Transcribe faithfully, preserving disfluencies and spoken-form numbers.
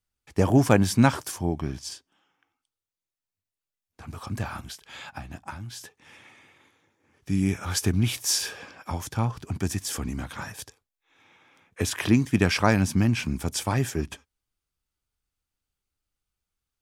der Ruf eines Nachtvogels. Dann bekommt er Angst, eine Angst, die aus dem Nichts auftaucht und Besitz von ihm ergreift. Es klingt wie der Schrei eines Menschen, verzweifelt.